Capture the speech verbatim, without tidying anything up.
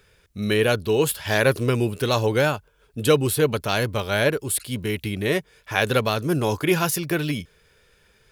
میرا دوست حیرت میں مبتلا ہو گیا جب اسے بتائے بغیر اس کی بیٹی نے حیدرآباد میں نوکری حاصل کر لی۔